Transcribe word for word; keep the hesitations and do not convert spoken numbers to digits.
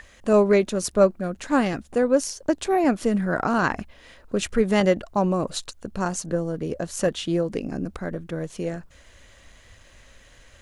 Though Rachel spoke no triumph, there was a triumph in her eye, which prevented almost the possibility of such yielding on the part of Dorothea.